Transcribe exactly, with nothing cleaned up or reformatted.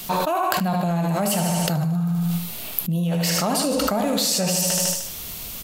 akna peale asjatama. nii eks kasud karjussest